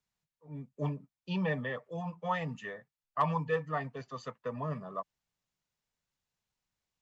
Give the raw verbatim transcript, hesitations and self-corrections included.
un, un I M M, un O N G, am un deadline peste o săptămână la